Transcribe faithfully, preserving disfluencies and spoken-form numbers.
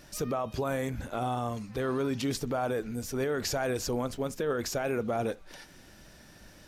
It's about playing. Um, they were really juiced about it, and so they were excited. So once once they were excited about it,